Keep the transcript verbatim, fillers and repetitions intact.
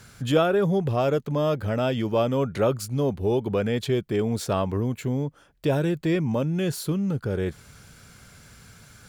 જ્યારે હું ભારતમાં ઘણા યુવાનો ડ્રગ્સનો ભોગ બને છે તેવું સાંભળું છું, ત્યારે તે મનને સુન્ન કરે.